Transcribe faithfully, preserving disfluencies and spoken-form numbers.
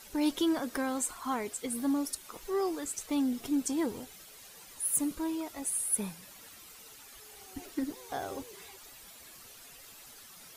Breaking a girl's heart is the most cruelest thing you can do. Simply a sin. Oh.